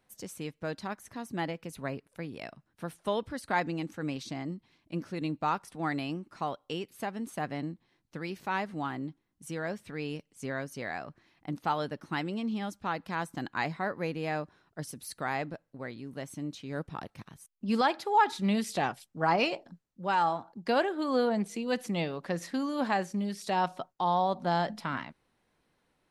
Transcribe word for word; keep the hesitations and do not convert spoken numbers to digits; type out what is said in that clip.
to see if Botox Cosmetic is right for you. For full prescribing information, including boxed warning, call eight seven seven, three five one, zero three zero zero and follow the Climbing in Heels podcast on iHeartRadio or subscribe where you listen to your podcast. You like to watch new stuff, right? Well, go to Hulu and see what's new, because Hulu has new stuff all the time.